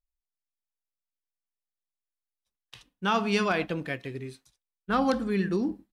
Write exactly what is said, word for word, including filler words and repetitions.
Now we have item categories. Now what we'll do,